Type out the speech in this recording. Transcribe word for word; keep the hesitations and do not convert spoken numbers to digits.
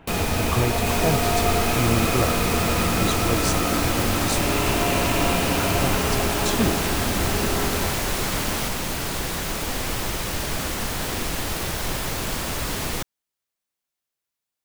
A great quantity of human blood was wasted in this war. That, too,